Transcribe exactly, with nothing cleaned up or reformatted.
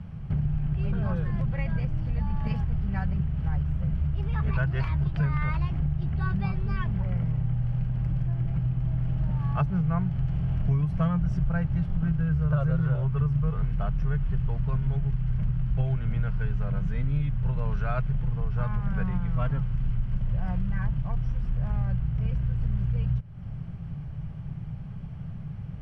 И доста добре десет хиляди и десет, хиляда и двайсет. И да, десет процента. И то веднага. Аз не знам кой остана да си прави тестове да е заразен, да, не мога да разбера. Да, човек, те толкова много болни минаха и заразени и продължават и продължават откъде ги вадят. Общо